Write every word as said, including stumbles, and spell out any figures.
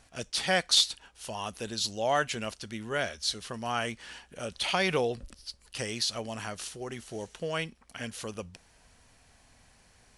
a text font that is large enough to be read. So for my uh, title case, I want to have forty-four point, and for the